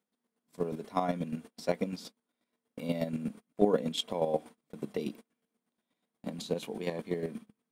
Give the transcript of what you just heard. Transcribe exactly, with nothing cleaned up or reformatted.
for the time in seconds, and four inch tall for the date. And so that's what we have here.